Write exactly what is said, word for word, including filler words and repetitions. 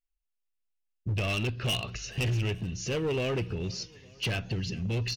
Donna Cox has written several articles, chapters in books,